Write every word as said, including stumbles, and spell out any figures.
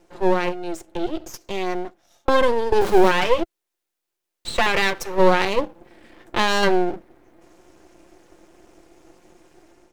Hawaii News eight in Honolulu, Hawaii. Shout out to Hawaii. Um,